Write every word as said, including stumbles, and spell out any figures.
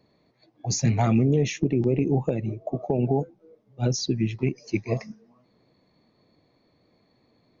gusa nta munyeshuri wari uhari kuko ngo basubijwe i Kigali